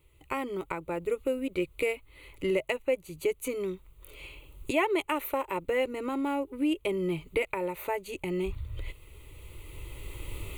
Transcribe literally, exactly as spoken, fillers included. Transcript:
anɔ agbadroƒe wuiɖekɛ le eƒe dzidzeti nu. Yame afa abe memama wuiene ɖe alafadzi ene.